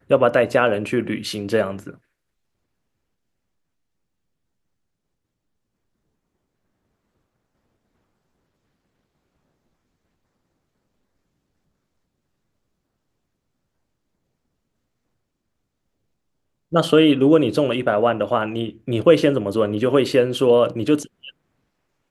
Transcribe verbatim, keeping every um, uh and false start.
要不要带家人去旅行这样子。那所以如果你中了一百万的话，你你会先怎么做？你就会先说，你就直